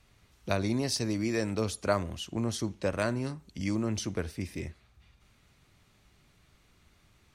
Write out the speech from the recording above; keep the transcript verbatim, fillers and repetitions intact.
La línea se divide en dos tramos, uno subterráneo y uno en superficie.